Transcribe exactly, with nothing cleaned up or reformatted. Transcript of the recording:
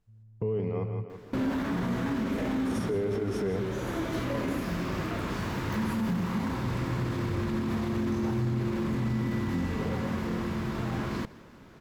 Uy, no. Sí, sí, sí.